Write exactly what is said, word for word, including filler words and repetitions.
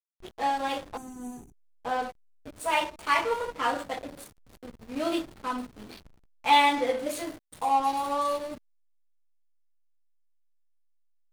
uh, like um uh it's like type of a couch, but it's really comfy. And this is all